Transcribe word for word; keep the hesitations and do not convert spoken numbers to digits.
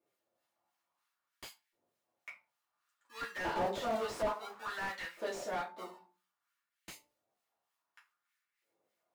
Woda seƒoƒo la ɖe fesreato.